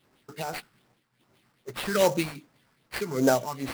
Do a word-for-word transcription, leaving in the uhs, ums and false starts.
It should all be similar. Now, obviously,